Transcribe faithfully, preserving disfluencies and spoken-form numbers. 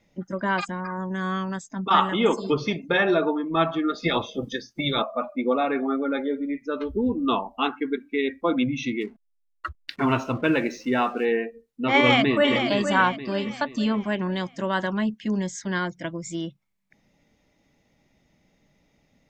dentro casa, una, una Ma stampella io così. così bella come immagino sia o suggestiva particolare come quella che hai utilizzato tu, no, anche perché poi mi dici che è una stampella che si apre Eh, naturalmente, quelle, quindi esatto, e infatti io poi non ne ho trovata mai più nessun'altra così.